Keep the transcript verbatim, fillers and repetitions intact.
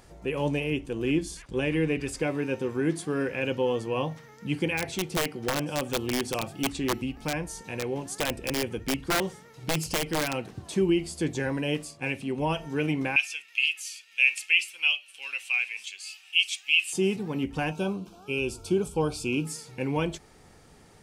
They only ate the leaves. Later, they discovered that the roots were edible as well. You can actually take one of the leaves off each of your beet plants and it won't stunt any of the beet growth. Beets take around two weeks to germinate, and if you want really massive beets, then space them out four to five inches. Each beet seed, when you plant them, is two to four seeds, and one